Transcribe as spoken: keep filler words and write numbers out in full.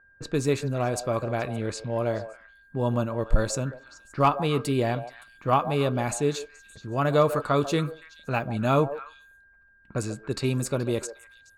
disposition that I've spoken about and you're a smaller woman or person, drop me a D M, drop me a message. If you want to go for coaching, let me know, because the team is going to be